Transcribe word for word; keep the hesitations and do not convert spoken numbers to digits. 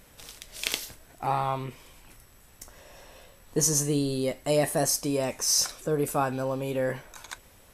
Um, this is the A F S D X thirty-five millimeter